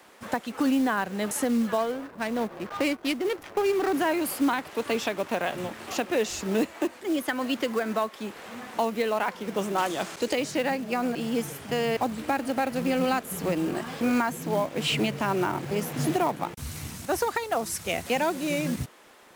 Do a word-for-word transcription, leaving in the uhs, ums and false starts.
Taki kulinarny symbol Hajnówki. To jest jedyny w swoim rodzaju smak tutejszego terenu. Przepyszny, niesamowity, głęboki, o wielorakich doznaniach. Tutejszy region jest od bardzo, bardzo wielu lat słynny. Masło, śmietana jest zdrowa. To są hajnowskie pierogi.